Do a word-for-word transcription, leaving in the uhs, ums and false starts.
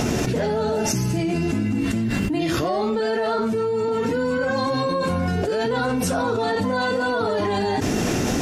میخوام برم دور دورا، دلم طاقت نداره.